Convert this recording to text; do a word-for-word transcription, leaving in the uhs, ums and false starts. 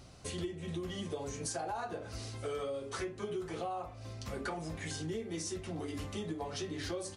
Filet d'huile d'olive dans une salade, euh, très peu de gras quand vous cuisinez, mais c'est tout. Évitez de manger des choses